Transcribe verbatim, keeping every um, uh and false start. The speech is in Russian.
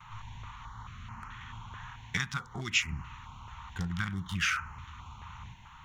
Это очень, когда летишь.